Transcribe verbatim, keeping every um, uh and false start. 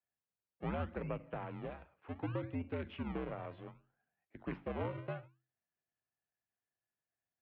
Un'altra battaglia fu combattuta a Chimborazo e questa volta